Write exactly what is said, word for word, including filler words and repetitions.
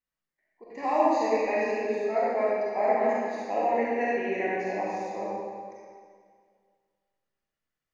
Kuid Hauseril väsitas kargot armastus kalurite piiramise vastu.